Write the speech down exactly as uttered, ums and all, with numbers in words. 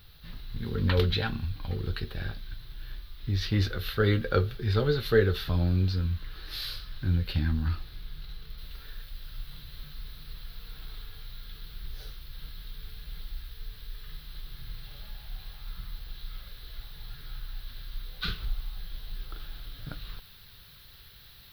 We know Jem. Oh, look at that. He's he's afraid of. He's always afraid of phones and and the camera.